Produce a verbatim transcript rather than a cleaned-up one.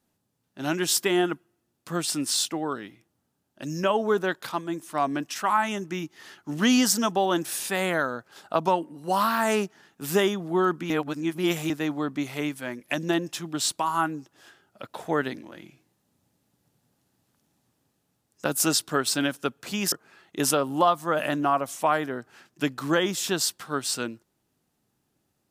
and understand a person's story and know where they're coming from and try and be reasonable and fair about why they were behaving, they were behaving, and then to respond accordingly. That's this person. If the peace is a lover and not a fighter, the gracious person